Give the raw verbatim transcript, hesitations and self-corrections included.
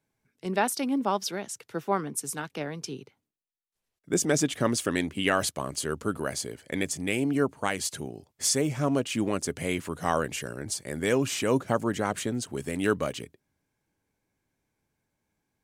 Investing involves risk. Performance is not guaranteed. This message comes from N P R sponsor Progressive, and it's Name Your Price tool. Say how much you want to pay for car insurance, and they'll show coverage options within your budget.